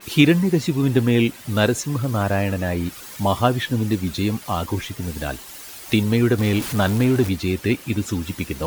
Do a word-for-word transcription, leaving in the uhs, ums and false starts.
ഹിരണ്യകശിപുവിന്റെ മേൽ നരസിംഹനാരായണനായി മഹാവിഷ്ണുവിന്റെ വിജയം ആഘോഷിക്കുന്നതിനാൽ തിന്മയുടെ മേൽ നന്മയുടെ വിജയത്തെ ഇത് സൂചിപ്പിക്കുന്നു.